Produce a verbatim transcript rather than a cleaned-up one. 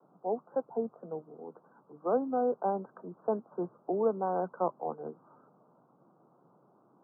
Walter Payton Award. Romo earned consensus All-America honors.